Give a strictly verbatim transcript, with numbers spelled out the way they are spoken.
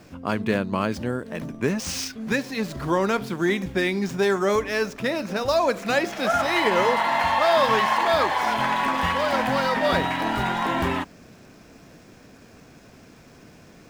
I'm Dan Meisner, and this... This is Grown-Ups Read Things They Wrote as Kids. Hello, it's nice to see you. Holy smokes. Boy, oh boy, oh boy.